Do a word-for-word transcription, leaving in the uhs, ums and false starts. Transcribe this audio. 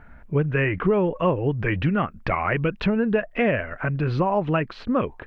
When they grow old they do not die, but turn into air, and dissolve like smoke.